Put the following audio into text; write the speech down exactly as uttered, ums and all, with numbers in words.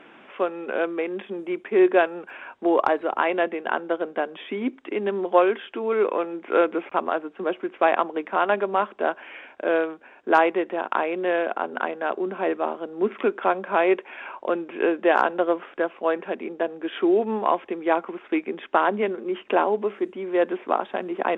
von äh, Menschen, die pilgern, wo also einer den anderen dann schiebt in einem Rollstuhl. Und äh, das haben also zum Beispiel zwei Amerikaner gemacht. Da äh, leidet der eine an einer unheilbaren Muskelkrankheit und äh, der andere, der Freund, hat ihn dann geschoben auf dem Jakobsweg in Spanien. Und ich glaube, für die wäre das wahrscheinlich ein